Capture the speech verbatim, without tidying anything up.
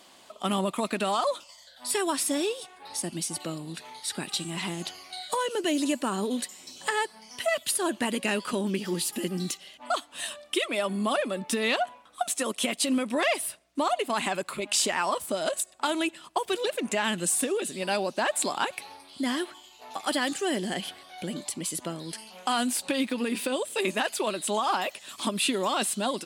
And I'm a crocodile? So I see, said Missus Bold, scratching her head. I'm Amelia Bold. Uh, perhaps I'd better go call me husband. Oh, give me a moment, dear. I'm still catching my breath. Mind if I have a quick shower first? Only I've been living down in the sewers and you know what that's like. No, I don't really, blinked Missus Bold. Unspeakably filthy, that's what it's like. I'm sure I smelled it.